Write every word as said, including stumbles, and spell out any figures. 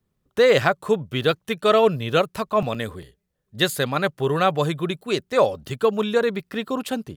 ତେ ଏହା ଖୁବ୍ ବିରକ୍ତିକର ଓ ନିରର୍ଥକ ମନେହୁଏ ଯେ ସେମାନେ ପୁରୁଣା ବହିଗୁଡ଼ିକୁ ଏତେ ଅଧିକ ମୂଲ୍ୟରେ ବିକ୍ରି କରୁଛନ୍ତି।